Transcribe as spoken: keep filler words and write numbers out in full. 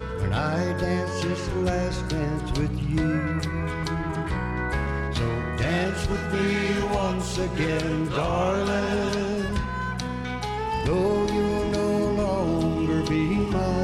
when I dance this last dance with you. So dance with me once again, darling, though you'll no longer be mine.